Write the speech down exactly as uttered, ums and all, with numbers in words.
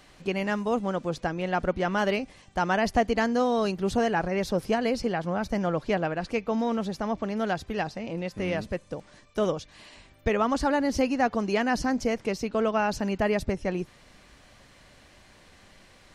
Quieren ambos, bueno, pues también la propia madre. Tamara está tirando incluso de las redes sociales y las nuevas tecnologías. La verdad es que cómo nos estamos poniendo las pilas, ¿eh? en este mm. aspecto, todos. Pero vamos a hablar enseguida con Diana Sánchez, que es psicóloga sanitaria especializada